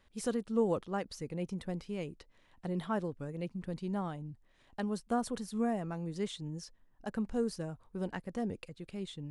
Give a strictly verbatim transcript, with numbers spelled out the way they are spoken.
He studied law at Leipzig in eighteen twenty-eight and in Heidelberg in eighteen twenty-nine, and was thus what is rare among musicians, a composer with an academic education.